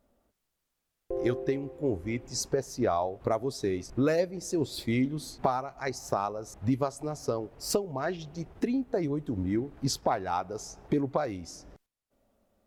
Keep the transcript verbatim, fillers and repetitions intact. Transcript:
Eu tenho um convite especial para vocês. Levem seus filhos para as salas de vacinação. São mais de trinta e oito mil espalhadas pelo país.